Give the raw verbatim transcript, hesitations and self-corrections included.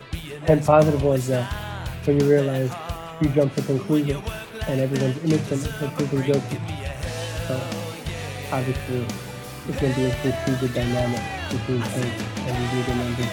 and positive ones that when you realize you jump to conclusion and everyone's innocent and proven guilty. So obviously it's going to be a full dynamic between Pink and the members.